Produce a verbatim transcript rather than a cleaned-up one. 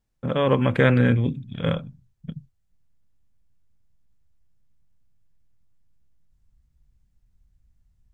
أقرب مكان ال-